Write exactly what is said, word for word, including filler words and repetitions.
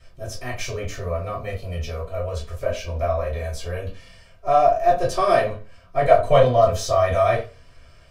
That's actually true. I'm not making a joke. I was a professional ballet dancer, and uh, at the time, I got quite a lot of side-eye.